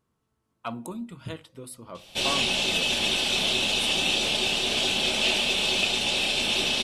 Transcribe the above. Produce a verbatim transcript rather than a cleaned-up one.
I'm going to hate those who have found freedom.